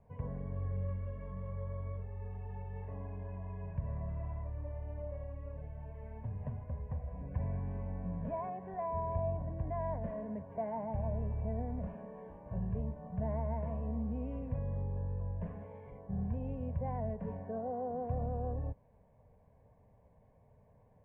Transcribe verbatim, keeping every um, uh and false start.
Kijken, verlies mij niet, niet uit de dood.